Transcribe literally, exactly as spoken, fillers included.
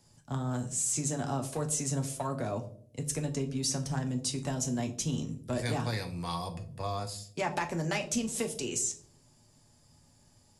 uh, season, uh, fourth season of Fargo. It's going to debut sometime in two thousand nineteen. But He's gonna yeah, play a mob boss. Yeah, back in the nineteen fifties.